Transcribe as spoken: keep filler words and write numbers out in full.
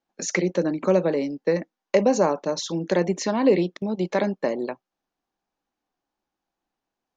scritta da Nicola Valente, è basata su un tradizionale ritmo di tarantella.